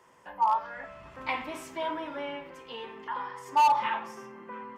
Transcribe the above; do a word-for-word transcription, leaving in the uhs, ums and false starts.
father, and this family lived in a small house.